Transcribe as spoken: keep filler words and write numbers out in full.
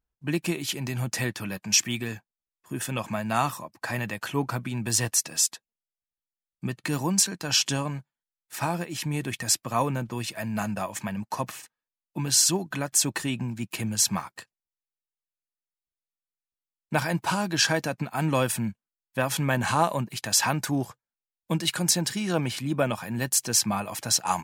blicke ich in den Hoteltoilettenspiegel, prüfe nochmal nach, ob keine der Klokabinen besetzt ist. Mit gerunzelter Stirn fahre ich mir durch das braune Durcheinander auf meinem Kopf, um es so glatt zu kriegen, wie Kim es mag. Nach ein paar gescheiterten Anläufen werfen mein Haar und ich das Handtuch und ich konzentriere mich lieber noch ein letztes Mal auf das Armband.